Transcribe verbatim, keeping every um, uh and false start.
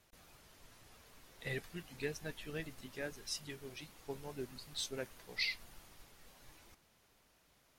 Elle brûle du gaz naturel et des gaz sidérurgiques provenant de l'usine Solac proche.